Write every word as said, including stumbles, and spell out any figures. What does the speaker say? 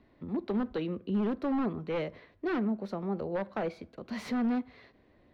もっともっと い, いると思うので、ねえ、まこさんまだお若いしって私はね、